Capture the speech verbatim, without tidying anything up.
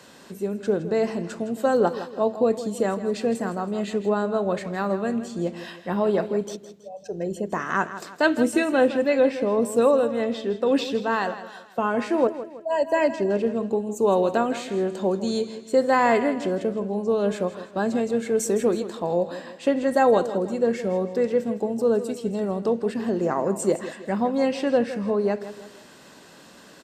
已经准备很充分了，包括提前会设想到面试官问我什么样的问题，然后也会提前准备一些答案。但不幸的是，那个时候所有的面试都失败了，反而是我现在在职的这份工作，我当时投递现在任职的这份工作的时候，完全就是随手一投，甚至在我投递的时候，对这份工作的具体内容都不是很了解，然后面试的时候也